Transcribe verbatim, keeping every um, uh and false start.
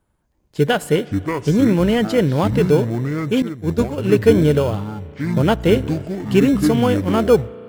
ᱪᱮᱫᱟᱜ ᱥᱮ ᱤᱧᱤᱧ ᱢᱚᱱᱮᱭᱟ ᱡᱮ ᱱᱚᱣᱟ ᱛᱮᱫᱚ ᱤᱧ ᱩᱫᱩᱜᱚᱜ ᱞᱮᱠᱟᱧ ᱧᱮᱞᱚᱜᱼᱟ, ᱚᱱᱟᱛᱮ ᱠᱤᱨᱤᱧ ᱥᱚᱢᱚᱭ ᱚᱱᱟ ᱫᱚ